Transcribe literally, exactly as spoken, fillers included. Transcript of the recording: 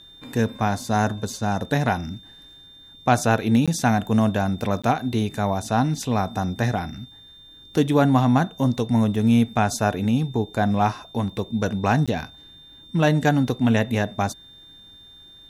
ke Pasar Besar Tehran. Pasar ini sangat kuno dan terletak di kawasan selatan Tehran. Tujuan Muhammad untuk mengunjungi pasar ini bukanlah untuk berbelanja, melainkan untuk melihat-lihat pasar.